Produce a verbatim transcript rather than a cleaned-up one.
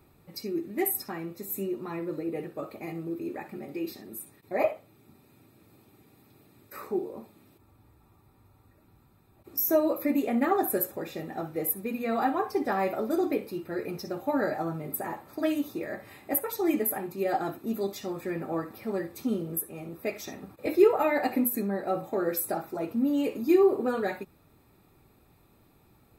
to this time to see my related book and movie recommendations. All right? Cool. So for the analysis portion of this video, I want to dive a little bit deeper into the horror elements at play here, especially this idea of evil children or killer teens in fiction. If you are a consumer of horror stuff like me, you will recognize